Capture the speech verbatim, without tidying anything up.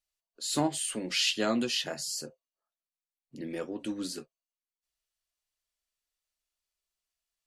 sans son chien de chasse. Numéro douze.